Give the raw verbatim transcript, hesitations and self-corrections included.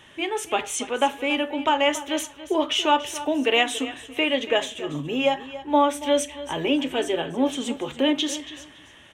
Minas participa da feira com palestras, workshops, congresso, feira de gastronomia, mostras, além de fazer anúncios importantes